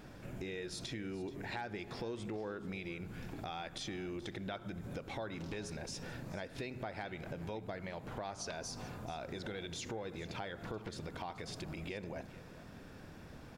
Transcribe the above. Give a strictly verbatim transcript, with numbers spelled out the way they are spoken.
is to have a closed-door meeting uh, to to conduct the, the party business. And I think by having a vote-by-mail process uh, is going to destroy the entire purpose of the caucus to begin with.